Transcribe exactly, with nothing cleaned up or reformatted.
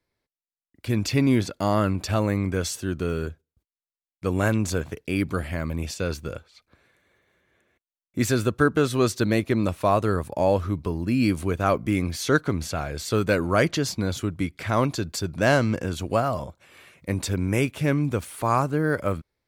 continues on telling this through the the lens of Abraham, and he says this. He says, the purpose was to make him the father of all who believe without being circumcised, so that righteousness would be counted to them as well, and to make him the father of